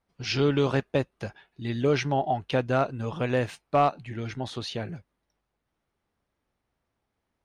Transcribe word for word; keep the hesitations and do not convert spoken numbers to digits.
Je le répète, les logements en CADA ne relèvent pas du logement social.